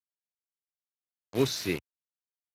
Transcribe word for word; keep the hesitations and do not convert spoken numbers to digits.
Você.